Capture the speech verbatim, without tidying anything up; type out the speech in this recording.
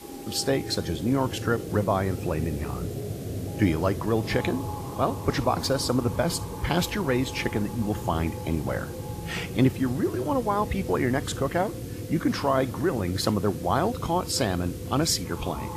of steaks such as New York strip, ribeye, and filet mignon. Do you like grilled chicken? Well, ButcherBox has some of the best pasture-raised chicken that you will find anywhere. And if you really want to wow people at your next cookout, you can try grilling some of their wild-caught salmon on a cedar plank.